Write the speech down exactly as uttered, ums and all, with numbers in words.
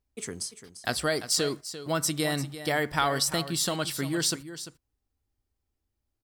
patrons. That's right. That's so, right. so once again, once again Gary Powers, Gary Powers, thank you so much thank for you so your support.